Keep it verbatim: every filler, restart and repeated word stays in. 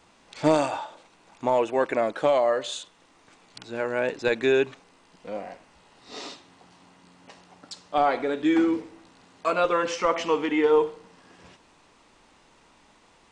I'm always working on cars. Is that right? Is that good? Alright. Alright, gonna do another instructional video.